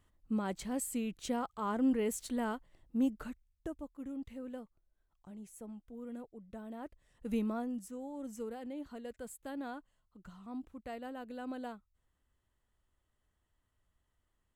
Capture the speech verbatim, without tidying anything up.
माझ्या सीटच्या आर्मरेस्टला मी घट्ट पकडून ठेवलं आणि संपूर्ण उड्डाणात विमान जोरजोराने हलत असताना घाम फुटायला लागला मला.